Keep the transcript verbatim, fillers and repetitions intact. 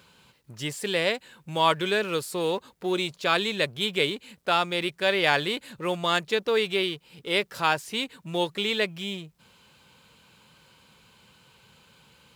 जिसलै माड्यूलर रसोऽ पूरी चाल्ली लग्गी गेई तां मेरी घरैआह्‌ली रोमांचत होई गेई। एह् खासी मोकली लग्गी!